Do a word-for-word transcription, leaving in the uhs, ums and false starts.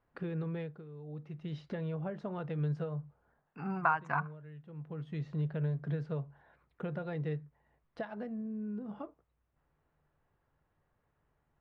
그놈의 그 오티티 시장이 활성화되면서 음, 모든 맞아. 영화를 좀 볼 수 있으니까는 그래서 그러다가 이제 작은